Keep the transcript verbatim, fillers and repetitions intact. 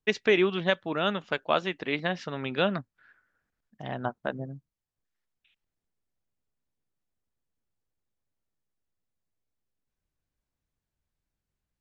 Três períodos, né, por ano, foi quase três, né, se eu não me engano. É, na academia.